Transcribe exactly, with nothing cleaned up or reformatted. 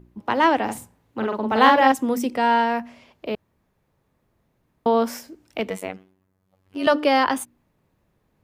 palabras. Bueno, con palabras, música, eh, voz, etcétera. Y lo que hace